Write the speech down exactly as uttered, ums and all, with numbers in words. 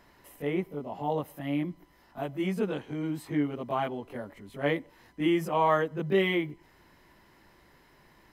faith or the Hall of Fame, uh, these are the who's who of the Bible characters, right? These are the big